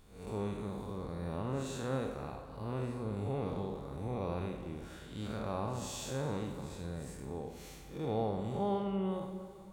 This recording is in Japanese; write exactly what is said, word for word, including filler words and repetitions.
あんまり知らないから、あんまり日本がどうか、日本が悪いっていう言い方はしない方がいいかもしれないですけど、でも、日本の